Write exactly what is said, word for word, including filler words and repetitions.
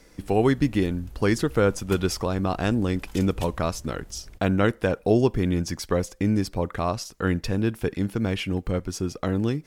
Before we begin, please refer to the disclaimer and link in the podcast notes. And note that all opinions expressed in this podcast are intended for informational purposes only